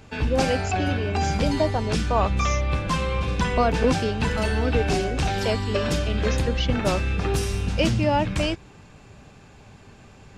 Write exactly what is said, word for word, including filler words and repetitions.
your experience in the comment box. For booking or more details, check link in description box. If you are facing